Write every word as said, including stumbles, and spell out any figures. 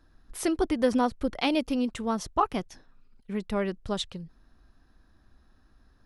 "Sympathy does not put anything into one's pocket," retorted Plushkin.